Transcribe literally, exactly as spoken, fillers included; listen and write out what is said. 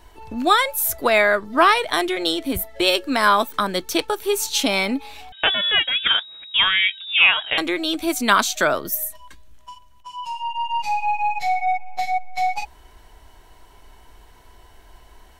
one square right underneath his big mouth on the tip of his chin, underneath his nostrils.